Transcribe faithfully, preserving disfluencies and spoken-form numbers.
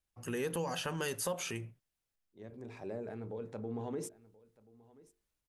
عقليته عشان ما يتصابش. يا ابن الحلال انا بقول طب وما هو ميسي.